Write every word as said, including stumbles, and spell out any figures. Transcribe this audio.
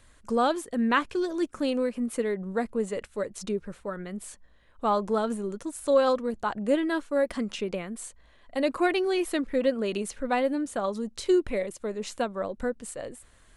Gloves immaculately clean were considered requisite for its due performance, while gloves a little soiled were thought good enough for a country dance, and accordingly some prudent ladies provided themselves with two pairs for their several purposes.